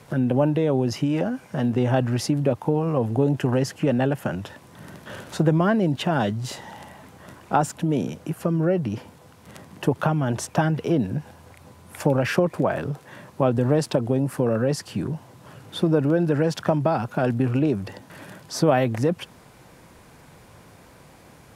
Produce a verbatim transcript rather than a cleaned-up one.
And one day I was here and they had received a call of going to rescue an elephant. So the man in charge asked me if I'm ready to come and stand in for a short while while the rest are going for a rescue, so that when the rest come back, I'll be relieved. So I accept,